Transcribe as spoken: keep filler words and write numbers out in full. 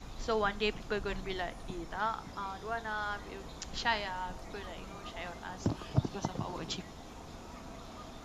So one day people gonna be like, eh tak, uh, don't want ah, shy ah, people like, you know, shy on us because of our achievement.